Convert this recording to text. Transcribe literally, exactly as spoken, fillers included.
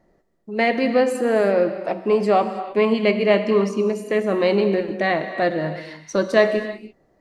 मैं भी बस अ, अपनी जॉब में ही लगी रहती हूँ, उसी में से समय नहीं मिलता है, पर सोचा कि